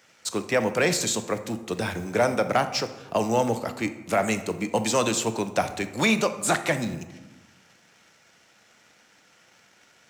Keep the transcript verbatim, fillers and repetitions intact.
Ascoltiamo presto e soprattutto dare un grande abbraccio a un uomo a cui veramente ho bisogno del suo contatto, è Guido Zaccagnini.